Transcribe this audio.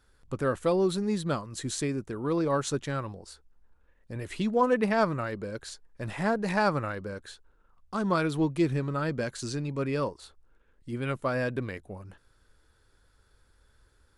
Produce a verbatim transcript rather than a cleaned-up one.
But there are fellows in these mountains who say that there really are such animals. And if he wanted to have an ibex, and had to have an ibex, I might as well get him an ibex as anybody else, even if I had to make one.